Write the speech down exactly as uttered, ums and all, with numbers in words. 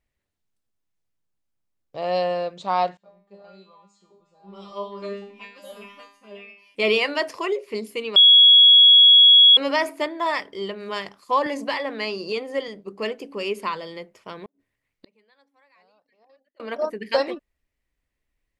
آه مش عارفة، ممكن قوي يبقى مسروق ما بصراحة. اه انا مش بحب الصراحة اتفرج، يعني يا اما ادخل في السينما، اما بقى استنى لما خالص بقى لما ينزل بكواليتي كويسة على النت، فاهمة؟ لكن انا اتفرج عليه آه، يعني طب انا كنت دخلت. تاني